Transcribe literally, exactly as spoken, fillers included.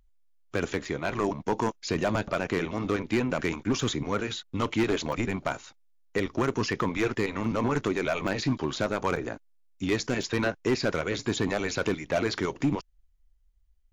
Perfeccionarlo un poco, se llama para que el mundo entienda que incluso si mueres, no quieres morir en paz. El cuerpo se convierte en un no muerto y el alma es impulsada por ella. Y esta escena, es a través de señales satelitales que Optimus